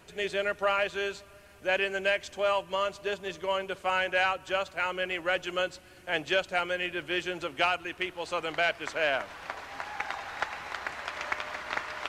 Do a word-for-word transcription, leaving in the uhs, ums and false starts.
Disney's enterprises that in the next twelve months, Disney's going to find out just how many regiments and just how many divisions of godly people Southern Baptists have.